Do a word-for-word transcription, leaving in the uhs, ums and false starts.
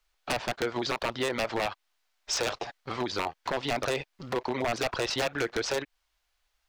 afin que vous entendiez ma voix. Certes, vous en conviendrez, beaucoup moins appréciable que celle